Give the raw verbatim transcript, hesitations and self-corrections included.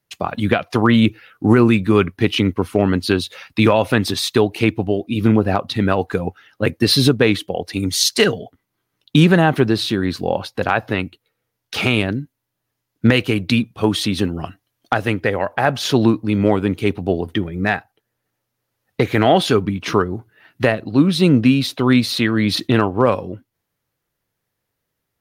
spot. You got three really good pitching performances. The offense is still capable even without Tim Elko. Like, this is a baseball team still, even after this series lost, that I think can make a deep postseason run. I think they are absolutely more than capable of doing that. It can also be true that losing these three series in a row